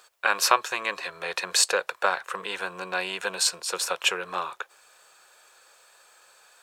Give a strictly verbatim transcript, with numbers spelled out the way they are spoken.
and something in him made him step back from even the naive innocence of such a remark.